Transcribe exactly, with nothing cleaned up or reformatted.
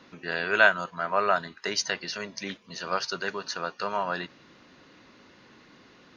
ja Ülenurme valla ning teistegi sundliitmise vastu tegutsevate omavalitsuste